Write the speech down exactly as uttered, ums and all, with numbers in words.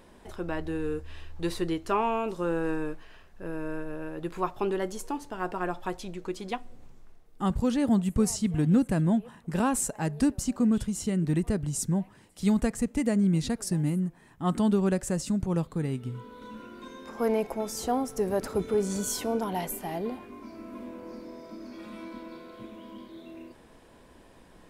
Bah, de, de se détendre, euh, euh, de pouvoir prendre de la distance par rapport à leur pratique du quotidien. Un projet rendu possible notamment grâce à deux psychomotriciennes de l'établissement qui ont accepté d'animer chaque semaine un temps de relaxation pour leurs collègues. Prenez conscience de votre position dans la salle.